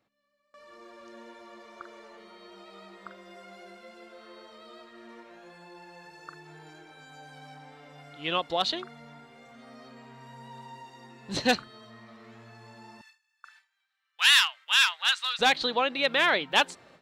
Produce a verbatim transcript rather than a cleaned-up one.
You're not blushing? Wow, wow, Laszlo's actually wanting to get married. That's